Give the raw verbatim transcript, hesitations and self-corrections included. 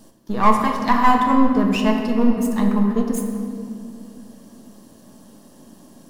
Die Aufrechterhaltung der Beschäftigung ist ein konkretes